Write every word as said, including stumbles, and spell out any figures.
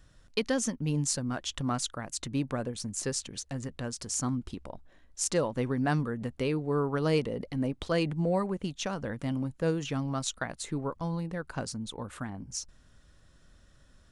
It doesn't mean so much to muskrats to be brothers and sisters as it does to some people. Still, they remembered that they were related, and they played more with each other than with those young muskrats who were only their cousins or friends.